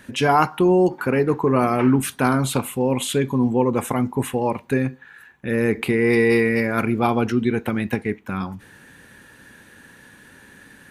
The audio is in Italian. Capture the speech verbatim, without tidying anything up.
Viaggiato, credo con la Lufthansa, forse con un volo da Francoforte eh, che arrivava giù direttamente a Cape Town.